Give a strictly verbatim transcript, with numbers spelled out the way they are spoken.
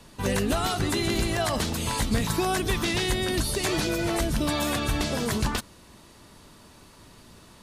De lo vivido, mejor vivir sin miedo.